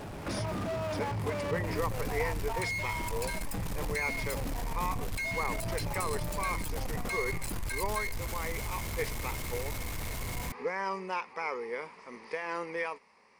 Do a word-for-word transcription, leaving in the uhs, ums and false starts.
which brings you up at the end of this platform. Then we had to part, well, just go as fast as we could right the way up this platform, round that barrier and down the other.